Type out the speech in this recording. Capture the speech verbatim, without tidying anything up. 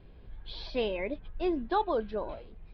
Shared is double joy.